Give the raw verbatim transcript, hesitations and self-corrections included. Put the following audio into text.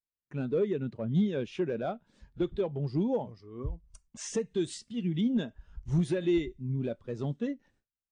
Clin d'œil à notre ami Chelala. Docteur, bonjour. Bonjour. Cette spiruline, vous allez nous la présenter.